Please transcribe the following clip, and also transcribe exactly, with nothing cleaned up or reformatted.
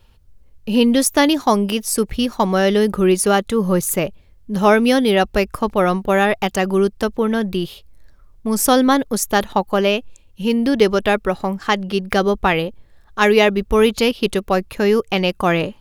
হিন্দুস্তানী সংগীত ছুফী সময়লৈ ঘূৰি যোৱাটো হৈছে ধৰ্মীয় নিৰপেক্ষ পৰম্পৰাৰ এটা গুৰুত্বপূৰ্ণ দিশ, মুছলমান উস্তাদসকলে হিন্দু দেৱতাৰ প্ৰশংসাত গীত গাব পাৰে আৰু ইয়াৰ বিপৰীতে সিটো পক্ষইও এনে কৰে।